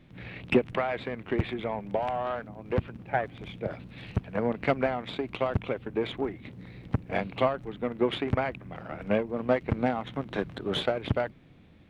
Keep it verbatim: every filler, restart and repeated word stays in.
get price increases on bar and on different types of stuff. And they want to come down and see Clark Clifford this week. And Clark was going to go see McNamara, and they were going to make an announcement that was satisfactory.